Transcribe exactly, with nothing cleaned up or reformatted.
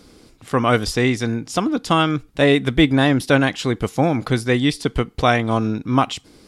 from overseas, and some of the time they the big names don't actually perform because they're used to p- playing on much